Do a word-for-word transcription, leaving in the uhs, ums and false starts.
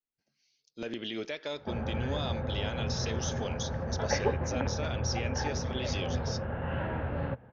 La biblioteca continua ampliant els seus fons, especialitzant-se en ciències religioses.